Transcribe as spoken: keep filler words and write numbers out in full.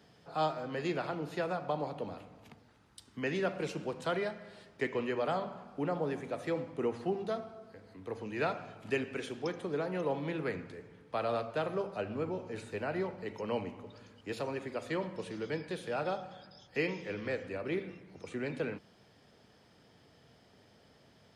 a medidas anunciadas vamos a tomar medidas presupuestarias que conllevarán una modificación profunda, en profundidad, del presupuesto del año dos mil veinte para adaptarlo al nuevo escenario económico. Y esa modificación posiblemente se haga en el mes de abril o posiblemente en el